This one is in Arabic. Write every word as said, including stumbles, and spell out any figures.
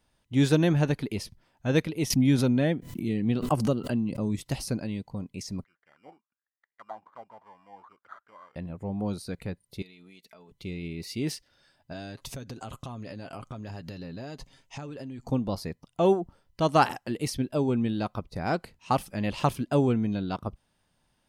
يوزر نيم هذاك الاسم هذاك الاسم يوزر نيم من الافضل ان او يستحسن ان يكون اسمك كامل. طبعا بقدر الرموز والاخطاء يعني الرموز كتيري ويت او تيري سيس. أه تفادى الارقام لان الارقام لها دلالات. حاول انه يكون بسيط او تضع الاسم الاول من اللقب تاعك حرف يعني الحرف الاول من اللقب